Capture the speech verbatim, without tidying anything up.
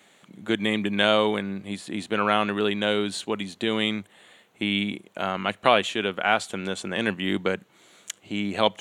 good name to know, and he's he's been around and really knows what he's doing. He, um, I probably should have asked him this in the interview, but he helped